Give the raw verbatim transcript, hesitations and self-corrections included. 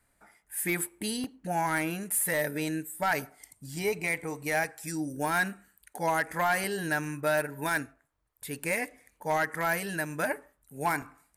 Fifty point seven five. ये gate हो गया Q one quartile number one, ठीक है, क्वार्टाइल नंबर वन।